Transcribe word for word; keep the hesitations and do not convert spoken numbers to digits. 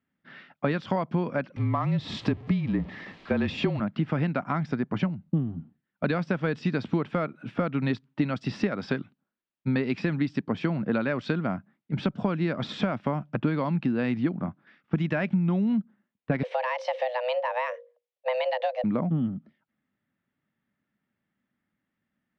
Og jeg tror på, at mange stabile relationer, de forhindrer angst og depression. Mm. Og det er også derfor, jeg tit har spurgt, før, før du diagnostiserer dig selv med eksempelvis depression eller lavt selvværd, jamen så prøv lige at sørge for, at du ikke er omgivet af idioter. Fordi der er ikke nogen, der kan få dig til at føle dig mindre værd, med mindre du kan lov. Mm.